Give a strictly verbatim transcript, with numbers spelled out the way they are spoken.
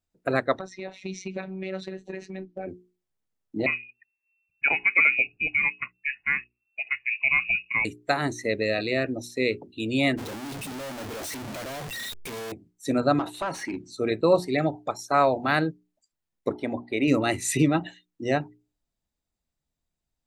a la capacidad física menos el estrés mental. ¿Ya? Distancia de pedalear, no sé, quinientos, mil kilómetros sin parar, eh, se nos da más fácil, sobre todo si le hemos pasado mal, porque hemos querido más encima, ¿ya?